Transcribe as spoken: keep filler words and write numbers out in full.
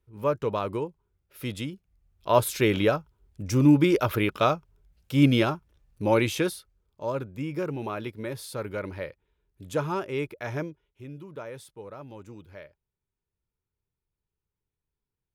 و Tobago, Fiji, Australia, جنوبی افریقہ، Kenya, Mauritius اور دیگر ممالک میں سرگرم ہے جہاں ایک اہم ہندو ڈایاسپورا موجود ہے۔